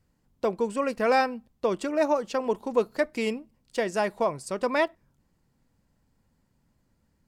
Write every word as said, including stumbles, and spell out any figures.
Tổng cục Du lịch Thái Lan tổ chức lễ hội trong một khu vực khép kín, trải dài khoảng sáu trăm mét.